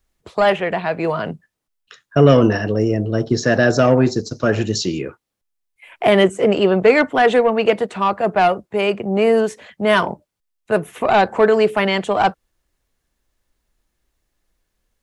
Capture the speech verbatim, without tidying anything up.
Pleasure to have you on. Hello, Natalie. And like you said, as always, it's a pleasure to see you. And it's an even bigger pleasure when we get to talk about big news. Now, the uh, quarterly financial update